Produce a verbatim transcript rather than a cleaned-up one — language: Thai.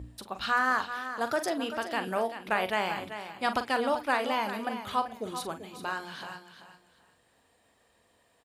สุขภาพแล้วก็จะมีประกันโรคร้ายแรงอย่างประกันโรคร้ายแรงนี่มันครอบคลุมส่วนไหนบ้างอะคะ